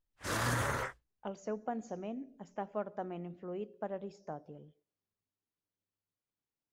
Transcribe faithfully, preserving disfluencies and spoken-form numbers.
El seu pensament està fortament influït per Aristòtil.